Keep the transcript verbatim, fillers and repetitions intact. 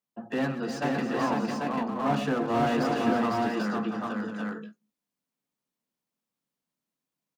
been the second Rome, Russia rise to rise to become the third.